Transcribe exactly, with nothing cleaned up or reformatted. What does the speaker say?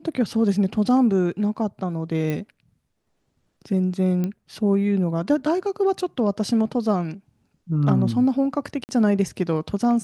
時はそうですね、登山部なかったので、全然そういうのが、だ大学はちょっと私も登山、あの、そんうん。な本格的じゃないですけど、登山